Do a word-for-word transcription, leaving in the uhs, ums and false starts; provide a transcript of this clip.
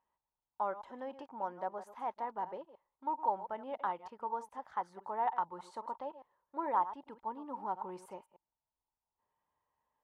অৰ্থনৈতিক মন্দাৱস্থা এটাৰ বাবে মোৰ কোম্পানীৰ আৰ্থিক অৱস্থাক সাজু কৰাৰ আৱশ্যকতাই মোৰ ৰাতি টোপনি নোহোৱা কৰিছে।